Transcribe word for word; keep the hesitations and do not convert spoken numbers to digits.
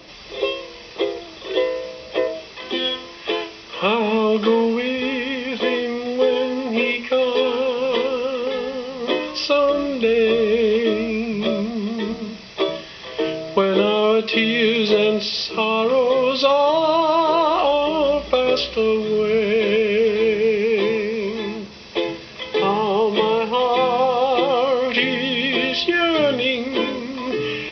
I'll go with him when he comes someday, when our tears and sorrows are passed away. How my heart is yearning